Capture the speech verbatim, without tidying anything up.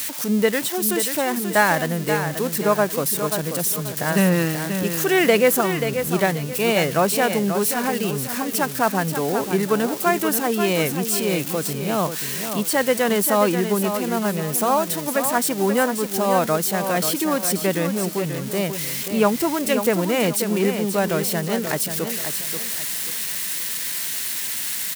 군대를 철수시켜야 한다라는 내용도 들어갈 것으로 전해졌습니다. 네. 이 쿠릴 내개성이라는 게 러시아 동부 사할린, 캄차카 반도, 일본의 홋카이도 사이에 위치해 있거든요. 이 차 대전에서 일본이 패망하면서 천구백사십오 년부터 러시아가 시료 지배를 해오고 있는데 이 영토 분쟁 때문에 지금 일본과 러시아는 아직도